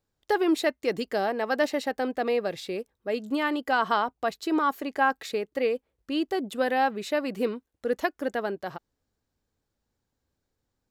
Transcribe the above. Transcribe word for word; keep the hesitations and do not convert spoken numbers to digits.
सप्तविंशत्यधिक नवदशशतं तमे वर्षे वैज्ञानिकाः पश्चिमाफ्रिका क्षेत्रे पीतज्वर विषविधिं पृथक् कृतवन्तः।